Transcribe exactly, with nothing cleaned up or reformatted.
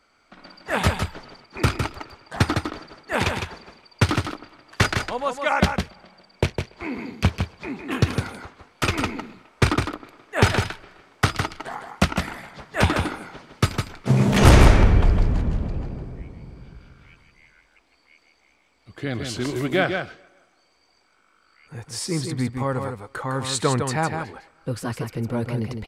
Almost, Almost got, got it! Okay, let's see what we got. That seems to be part of a carved stone tablet. Looks like it's been broken into